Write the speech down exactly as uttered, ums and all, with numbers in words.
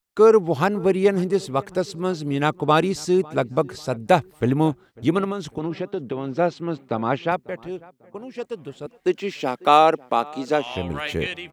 کٔر وُہن ؤرین ہٕنٛدِس وقتس منٛز مینا کُماری سۭتۍ لگ بگ سداہ فِلمہٕ، یِمن منٛز کنۄہ شیتھ دُونزاہَس منٛز تماشا پٮ۪ٹھٕ کنۄہ شیتھ دُستتھَ چہِ شاہکار پاکیزہ شٲمِل چھےٚ۔